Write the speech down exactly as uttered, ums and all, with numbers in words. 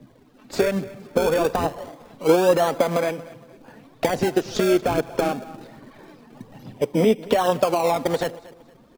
Sen pohjalta luodaan tämmöinen käsitys siitä, että, että mitkä on tavallaan tämmöiset